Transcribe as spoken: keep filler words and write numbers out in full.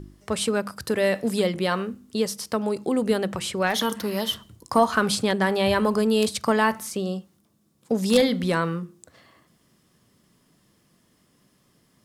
posiłek, który uwielbiam. Jest to mój ulubiony posiłek. Żartujesz? Kocham śniadania, ja mogę nie jeść kolacji. Uwielbiam.